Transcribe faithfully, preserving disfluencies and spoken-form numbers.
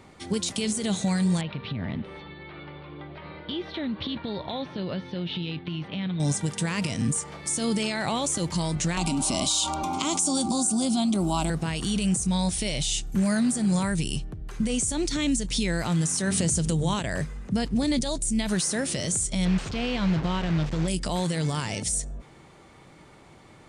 which gives it a horn-like appearance. Eastern people also associate these animals with dragons, so they are also called dragonfish. Axolotls live underwater by eating small fish, worms, and larvae. They sometimes appear on the surface of the water, but when adults never surface and stay on the bottom of the lake all their lives.